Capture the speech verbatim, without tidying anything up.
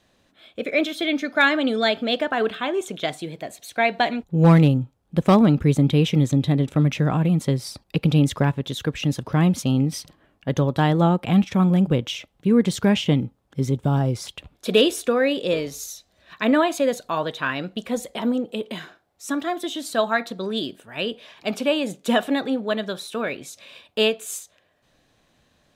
If you're interested in true crime and you like makeup, I would highly suggest you hit that subscribe button. Warning. The following presentation is intended for mature audiences. It contains graphic descriptions of crime scenes, adult dialogue, and strong language. Viewer discretion is advised. Today's story is... I know I say this all the time because, I mean, it... sometimes it's just so hard to believe, right? And today is definitely one of those stories. It's